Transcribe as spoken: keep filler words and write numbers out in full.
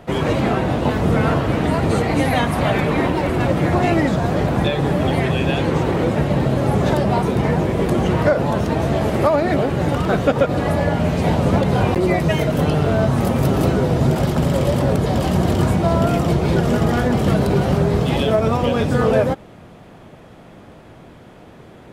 Good. Oh, anyway. Got it all the way through left.